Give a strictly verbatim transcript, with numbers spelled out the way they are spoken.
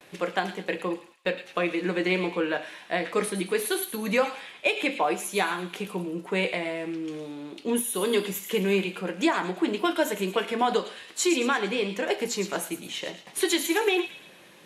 importante per, per poi lo vedremo col eh, corso di questo studio, e che poi sia anche comunque ehm, un sogno che, che noi ricordiamo, quindi qualcosa che in qualche modo ci rimane dentro e che ci infastidisce. Successivamente